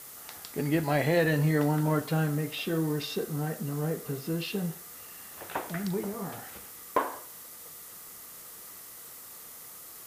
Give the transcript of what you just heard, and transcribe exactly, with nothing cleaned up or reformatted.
Gonna get my head in here one more time, make sure we're sitting right in the right position. And we are.